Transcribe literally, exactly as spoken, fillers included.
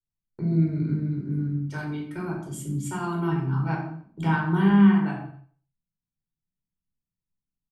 อืมอืมอืมตอนนี้ก็แบบจะซึมเศร้าหน่อยเนาะแบบดราม่าแบบ